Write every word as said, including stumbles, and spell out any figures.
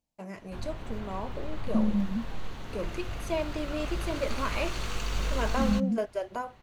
Chẳng hạn ngày trước chúng nó cũng, kiểu Ừm hứm. kiểu, thích xem ti vi, thích xem điện thoại ấy. Nhưng mà tao Ừm. dần dần tao